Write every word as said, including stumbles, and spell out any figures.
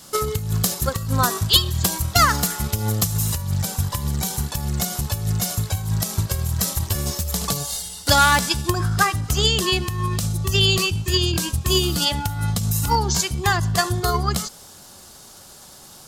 Посмотрите так. В садик мы ходили, тили, тили, тили, кушать нас там научили.